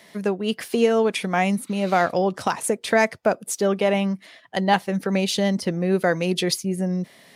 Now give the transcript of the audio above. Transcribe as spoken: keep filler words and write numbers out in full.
the week feel, which reminds me of our old classic Trek, but still getting enough information to move our major season